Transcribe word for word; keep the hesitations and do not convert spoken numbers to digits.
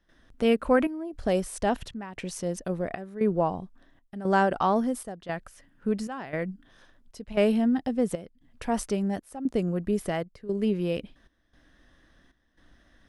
They accordingly placed stuffed mattresses over every wall, and allowed all his subjects, who desired, to pay him a visit, trusting that something would be said to alleviate